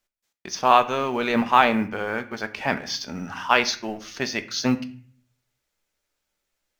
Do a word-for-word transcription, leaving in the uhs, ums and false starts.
His father, William Heinberg, was a chemist and high school physics and